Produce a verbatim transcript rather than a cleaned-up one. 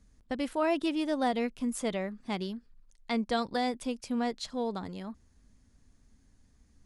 But before I give you the letter, consider, Hetty, and don't let it take too much hold on you.